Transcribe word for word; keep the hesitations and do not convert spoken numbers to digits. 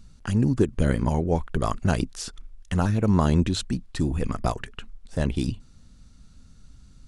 I knew that Barrymore walked about nights, and I had a mind to speak to him about it, said he.